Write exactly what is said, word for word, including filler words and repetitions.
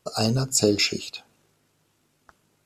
einer Zellschicht.